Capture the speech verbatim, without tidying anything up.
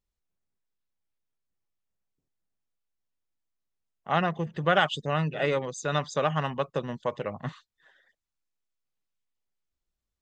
انا كنت بلعب شطرنج ايوه، بس انا بصراحه انا مبطل من فتره.